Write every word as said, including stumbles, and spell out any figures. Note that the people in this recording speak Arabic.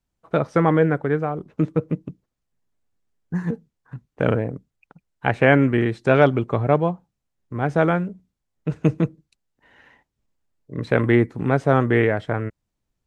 اخصمها منك وتزعل. تمام. عشان بيشتغل بالكهرباء مثلا. مش عشان بيت مثلا بي عشان